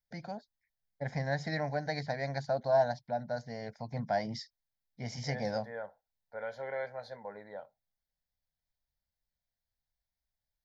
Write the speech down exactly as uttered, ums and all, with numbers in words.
picos, pero al final se dieron cuenta que se habían gastado todas las plantas del fucking país. Y así se Tiene quedó. sentido. Pero eso creo que es más en Bolivia.